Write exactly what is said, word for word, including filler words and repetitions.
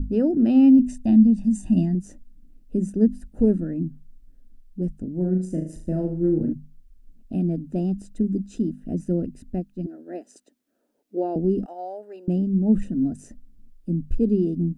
The old man extended his hands, his lips quivering with the words that spelled ruin, and advanced to the chief as though expecting arrest, while we all remained motionless in pitying